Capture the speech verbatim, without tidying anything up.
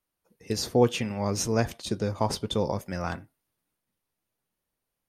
His fortune was left to the Hospital of Milan.